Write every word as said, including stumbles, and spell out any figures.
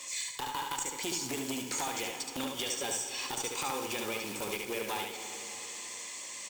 uh, as a peace-building project, not just as, as a power-generating project whereby